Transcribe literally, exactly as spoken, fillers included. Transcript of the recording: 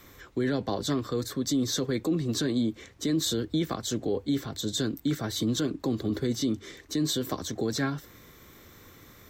围绕保障和促进社会公平正义，坚持依法治国、依法执政、依法行政，共同推进，坚持法治国家。